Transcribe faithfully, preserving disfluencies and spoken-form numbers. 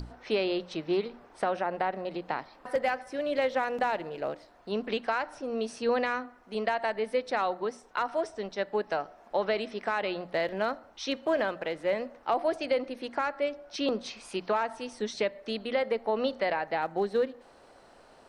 fie ei civili sau jandarmi militari. Față de acțiunile jandarmilor implicați în misiunea din data de zece august, a fost începută o verificare internă și până în prezent au fost identificate cinci situații susceptibile de comiterea de abuzuri